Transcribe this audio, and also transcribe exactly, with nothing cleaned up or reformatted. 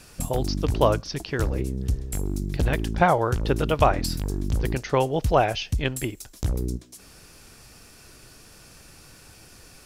holds the plug securely. Connect power to the device. The control will flash and beep.